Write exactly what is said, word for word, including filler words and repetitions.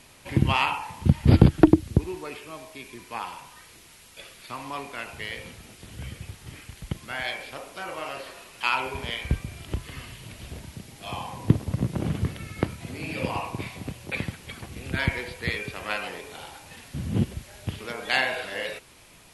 कृपा, गुरु वैष्णव की कृपा संभल करके मैं सत्तर वर्ष आयु में New York, United states of America, उधर गए थे।